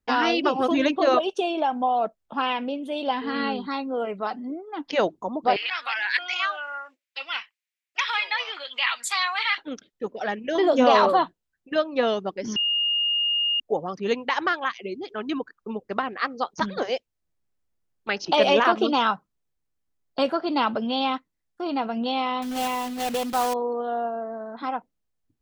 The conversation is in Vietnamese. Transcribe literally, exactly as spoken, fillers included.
Ờ, hay gì, bọc là Thùy Phương Linh Phương được. Mỹ Chi là một, Hòa Minzy là hai, Ừ. hai người vẫn Kiểu có một vẫn cái là gọi là ăn theo. Đúng rồi. Nó hơi nói như gượng gạo làm sao ấy ha. Ừ, kiểu gọi là nương gượng nhờ gạo phải không? Nương nhờ vào cái ừ. của Hoàng Thùy Linh đã mang lại đến ấy, nó như một một cái bàn ăn dọn sẵn ừ. rồi ấy. Mày chỉ ê, cần ê, làm có khi thôi. nào ê có khi nào bạn nghe có khi nào bạn nghe nghe nghe Đen Vâu uh, hát không?